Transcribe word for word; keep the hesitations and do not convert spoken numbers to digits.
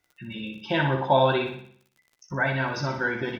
and the camera quality right now is not very good.